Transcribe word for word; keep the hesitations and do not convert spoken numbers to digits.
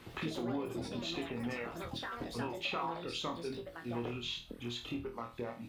piece of wood that's gonna stick in there, a little chalk or something, you know, just just keep it like that.